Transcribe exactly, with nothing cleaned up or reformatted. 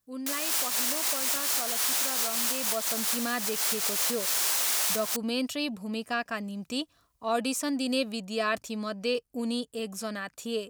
उनलाई पहिलोपल्ट चलचित्र रङ दे बसन्तीमा देखिएको थियो, डकुमेन्ट्री भूमिकाका निम्ति अडिसन दिने विद्यार्थीमध्ये उनी एकजना थिए।